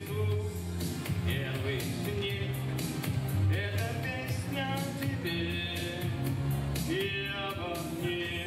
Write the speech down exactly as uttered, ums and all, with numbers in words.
Первый день, эта песня тебе и обо мне.